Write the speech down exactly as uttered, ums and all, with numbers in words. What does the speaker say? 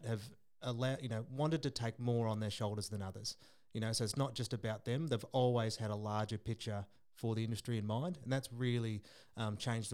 have allowed, you know, wanted to take more on their shoulders than others. You know, so it's not just about them. They've always had a larger picture for the industry in mind, and that's really um, changed the